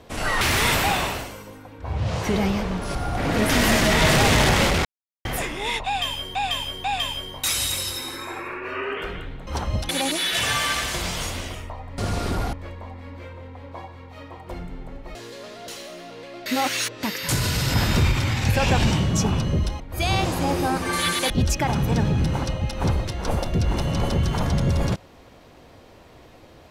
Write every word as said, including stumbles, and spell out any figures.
暗闇くれる？もうタクト外から内へ整理整頓敵力ゼロ。